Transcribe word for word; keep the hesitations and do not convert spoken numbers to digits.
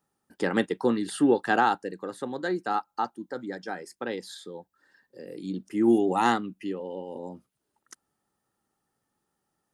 chiaramente con il suo carattere, con la sua modalità, ha tuttavia già espresso eh, il più ampio